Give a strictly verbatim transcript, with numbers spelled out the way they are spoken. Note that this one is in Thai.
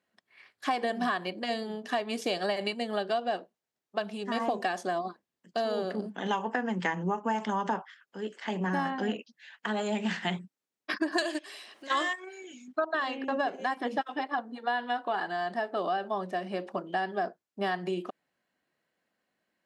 ใครเดินผ่านนิดหนึ่ง ใครมีเสียงอะไรนิดหนึ่ง เราก็แบบ บางทีใชไม่โฟกั่ สแล้วอะ เออ ถูก ๆ เราก็เป็นเหมือนกัน วอกแวกแล้วว่าแบบ เฮ้ย ใครมา ใชเฮ้ย ่ อะไร ยังไง ใเชนาะ ่ เจ้านายก็แบบจริง น่าจะชๆ อบให้ทำที่บ้านมากกว่านะ ถ้าเกิดว่ามองจากเหตุผลด้านแบบงานดี กว่า